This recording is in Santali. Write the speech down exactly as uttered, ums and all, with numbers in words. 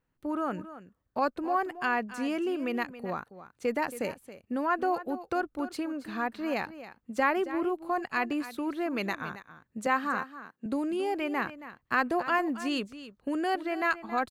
ᱯᱩᱨᱚᱱ ᱚᱛᱢᱚᱱ ᱟᱨ ᱡᱤᱭᱟᱹᱞᱤ ᱢᱮᱱᱟᱜ ᱠᱚᱣᱟ ᱪᱮᱫᱟᱜ ᱥᱮ ᱱᱚᱣᱟ ᱫᱚ ᱩᱛᱛᱚᱨ ᱯᱩᱪᱷᱤᱢ ᱜᱷᱟᱴ ᱨᱮᱭᱟᱜ ᱡᱟᱹᱲᱤᱵᱩᱨᱩ ᱠᱷᱚᱱ ᱟᱹᱰᱤ ᱥᱩᱨ ᱨᱮ ᱢᱮᱱᱟᱜᱼᱟ, ᱡᱟᱦᱟᱸ ᱫᱩᱱᱤᱭᱟᱹ ᱨᱮᱱᱟᱜ ᱟᱫᱚᱜᱼᱟᱱ ᱡᱤᱵᱽ ᱦᱩᱱᱟᱹᱨ ᱨᱮᱱᱟᱜ ᱦᱚᱴᱥᱯᱚᱴ ᱾